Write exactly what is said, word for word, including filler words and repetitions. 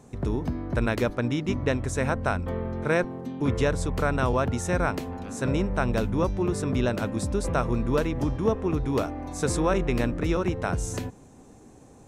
itu, tenaga pendidik dan kesehatan, Red, ujar Supranawa di Serang, Senin tanggal dua puluh sembilan Agustus tahun dua ribu dua puluh dua, sesuai dengan prioritas.